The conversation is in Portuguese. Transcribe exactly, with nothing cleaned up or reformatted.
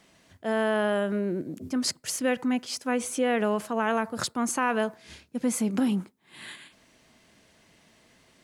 Uh, temos que perceber como é que isto vai ser, ou falar lá com a responsável. Eu pensei, bem,